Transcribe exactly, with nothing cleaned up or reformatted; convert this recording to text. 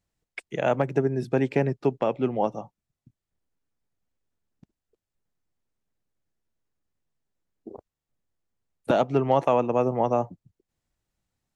يا ماجدة بالنسبة لي كانت توب قبل المقاطعة. ده قبل المقاطعة ولا بعد المقاطعة؟